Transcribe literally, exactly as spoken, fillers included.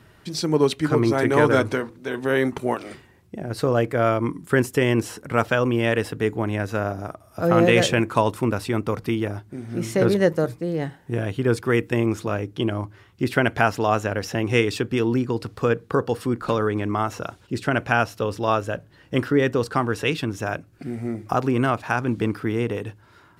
some of those people, because I know that they're they're very important. Yeah, so like, um, for instance, Rafael Mier is a big one. He has a, a oh, foundation yeah, called Fundación Tortilla. Mm-hmm. Y se vive tortilla. Yeah, he does great things like, you know, he's trying to pass laws that are saying, hey, it should be illegal to put purple food coloring in masa. He's trying to pass those laws that and create those conversations that, mm-hmm. oddly enough, haven't been created.